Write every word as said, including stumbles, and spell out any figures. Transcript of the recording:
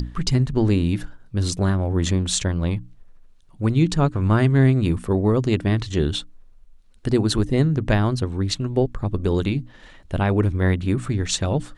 "Pretend to believe," Missus Lammel resumed sternly, "when you talk of my marrying you for worldly advantages, that it was within the bounds of reasonable probability that I would have married you for yourself?